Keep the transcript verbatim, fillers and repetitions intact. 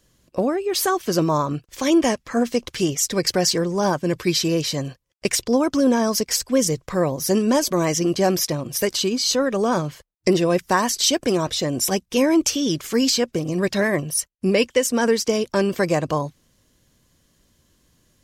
Or yourself as a mom. Find that perfect piece to express your love and appreciation. Explore Blue Nile's exquisite pearls and mesmerizing gemstones that she's sure to love. Enjoy fast shipping options like guaranteed free shipping and returns. Make this Mother's Day unforgettable.